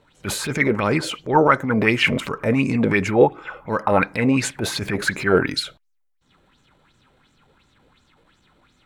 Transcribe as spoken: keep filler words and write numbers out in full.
specific advice or recommendations for any individual or on any specific securities.